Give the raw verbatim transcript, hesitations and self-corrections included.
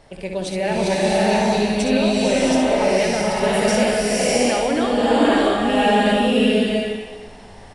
El que consideramos aquí muy chulo, pues apoyando a nuestro C S E uno a uno para dos mil